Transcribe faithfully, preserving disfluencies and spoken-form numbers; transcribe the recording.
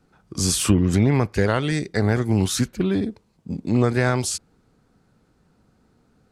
За суровини, материали, енергоносители, надявам се